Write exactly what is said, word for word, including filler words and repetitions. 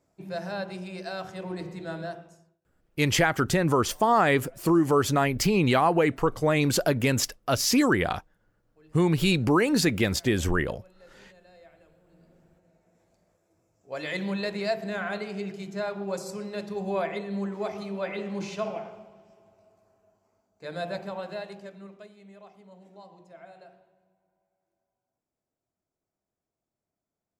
In chapter ten, verse five through verse nineteen, Yahweh proclaims against Assyria, whom he brings against Israel. والعلم الذي أثنى عليه الكتاب والسنة هو علم الوحي وعلم الشرع كما ذكر ذلك ابن القيم رحمه الله تعالى